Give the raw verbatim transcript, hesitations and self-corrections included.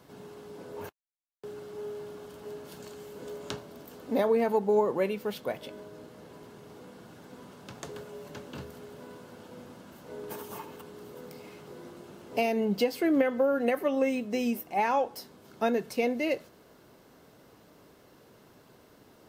Now we have a board ready for scratching. And just remember, never leave these out unattended.